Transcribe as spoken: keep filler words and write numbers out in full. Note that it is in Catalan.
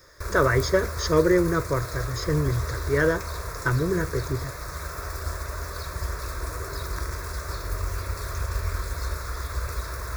A la planta baixa s'obre una porta recentment tapiada amb una petita.